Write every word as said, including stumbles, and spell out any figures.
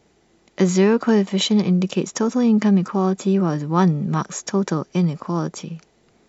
A zero coefficient indicates total income equality while one marks total inequality